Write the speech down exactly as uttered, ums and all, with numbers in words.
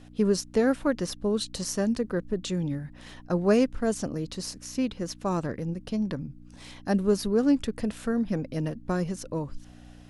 He was therefore disposed to send Agrippa Junior away presently to succeed his father in the kingdom, and was willing to confirm him in it by his oath.